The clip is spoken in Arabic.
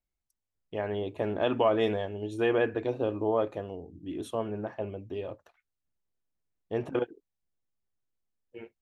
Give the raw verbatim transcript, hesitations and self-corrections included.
يعني كان قلبه علينا، يعني مش زي باقي الدكاترة اللي هو كانوا بيقيسوها من الناحية المادية أكتر. أنت ب...